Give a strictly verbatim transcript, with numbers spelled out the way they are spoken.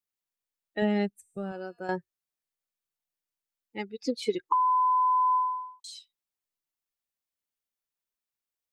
Evet, bu arada. Ya, bütün çürük